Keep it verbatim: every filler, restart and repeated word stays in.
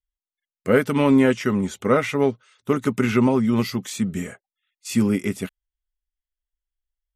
Поэтому он ни о чем не спрашивал, только прижимал юношу к себе. Силой этих